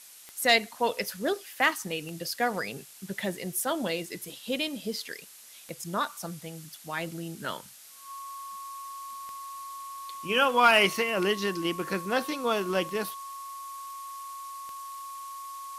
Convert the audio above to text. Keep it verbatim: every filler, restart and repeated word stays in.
said, quote, "It's really fascinating discovering because in some ways it's a hidden history. It's not something that's widely known." You know why I say allegedly? Because nothing was like this